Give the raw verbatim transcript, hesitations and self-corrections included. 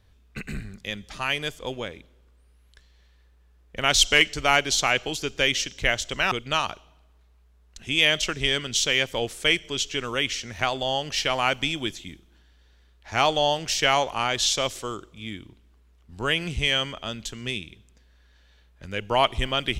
and pineth away. And I spake to thy disciples that they should cast him out, could not. He answered him and saith, O faithless generation, how long shall I be with you? How long shall I suffer you? Bring him unto me. And they brought him unto